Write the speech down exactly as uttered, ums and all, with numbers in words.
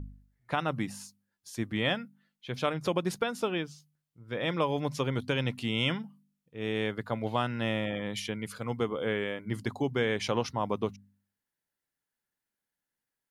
קנאביס סי би אן, שאפשר למצוא בדיספנסריז, והם לרוב מוצרים יותר נקיים, וכמובן שנבחנו, נבדקו בשלוש מעבדות.